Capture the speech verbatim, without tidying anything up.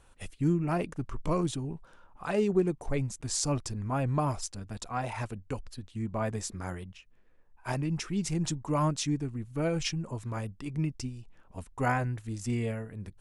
If you like the proposal, I will acquaint the Sultan my master that I have adopted you by this marriage, and entreat him to grant you the reversion of my dignity of Grand Vizier in the